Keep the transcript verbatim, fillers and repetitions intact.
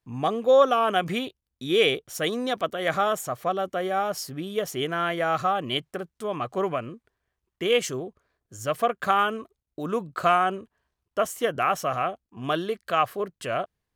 मङ्गोलानभि ये सैन्यपतयः सफलतया स्वीयसेनायाः नेतृत्वमकुर्वन्, तेषु जफर् खान्, उलुघ् खान्, तस्य दासः मलिक् काफुर् च